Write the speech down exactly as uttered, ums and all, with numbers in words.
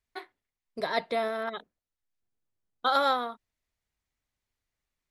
nggak ada. Oh,